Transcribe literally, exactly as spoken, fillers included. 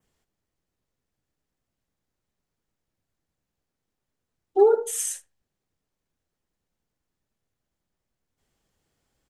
Putz,